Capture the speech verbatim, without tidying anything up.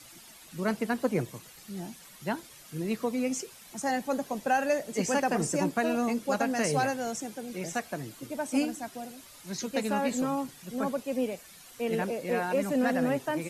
durante tanto tiempo. ¿Ya? ¿Ya? Y me dijo que ella que sí. O sea, en el fondo es comprarle el cincuenta por ciento en cuotas mensuales de doscientos mil pesos. Exactamente. ¿Y qué pasó con ese acuerdo? Resulta que no quiso. No, no, porque mire, el, era, era ese no, no es tan